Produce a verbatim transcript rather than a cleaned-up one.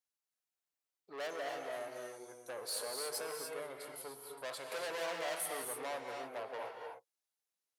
لا لا ما الت- السعودية صرفت جامد في الفيلم، فعشان كده بقى هم عرفوا يجمعوا النجوم مع بعض.